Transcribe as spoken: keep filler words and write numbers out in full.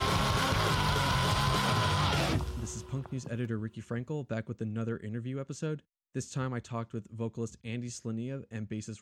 This is Punk News editor Ricky Frankel back with another interview episode. This time I talked with vocalist Andy Slania and bassist